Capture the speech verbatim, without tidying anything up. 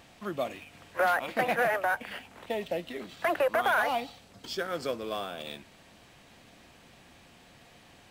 Everybody. Right, okay. Thank you very much. Okay, thank you. Thank you, bye-bye. Bye. Sharon's on the line.